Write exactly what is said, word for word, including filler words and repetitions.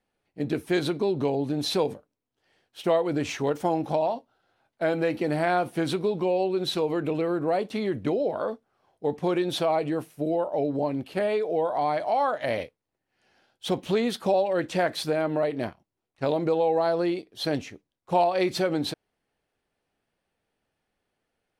into physical gold and silver. Start with a short phone call, and they can have physical gold and silver delivered right to your door or put inside your four oh one k or I R A. So please call or text them right now. Tell them Bill O'Reilly sent you. Call eight seven seven